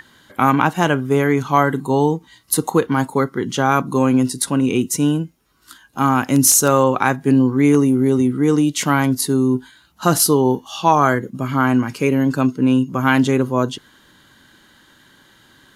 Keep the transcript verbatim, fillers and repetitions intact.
Um, I've had a very hard goal to quit my corporate job going into twenty eighteen. Uh, and so I've been really, really, really trying to hustle hard behind my catering company, behind J Duvall.